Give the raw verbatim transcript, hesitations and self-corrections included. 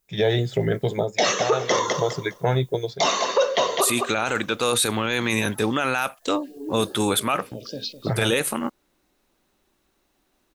que ya hay instrumentos más digitales, más electrónicos, no sé. Sí, claro, ahorita todo se mueve mediante una laptop o tu smartphone, tu teléfono.